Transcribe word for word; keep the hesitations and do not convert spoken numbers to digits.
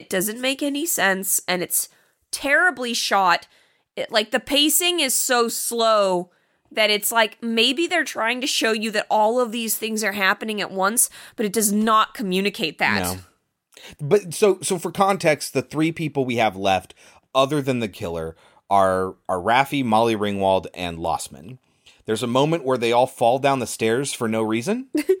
It doesn't make any sense, and it's terribly shot. It, like, the pacing is so slow that it's like, maybe they're trying to show you that all of these things are happening at once, but it does not communicate that. No. But so so for context, the three people we have left, other than the killer, are, are Raffi, Molly Ringwald, and Lossman. There's a moment where they all fall down the stairs for no reason.